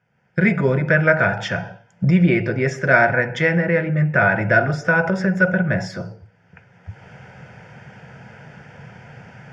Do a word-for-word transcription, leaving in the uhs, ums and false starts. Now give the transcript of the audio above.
Rigori per la caccia: divieto di estrarre generi alimentari dallo Stato senza permesso.